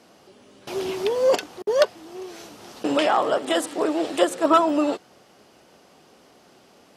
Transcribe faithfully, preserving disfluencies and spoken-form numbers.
We all love Jessica. We want Jessica home. We want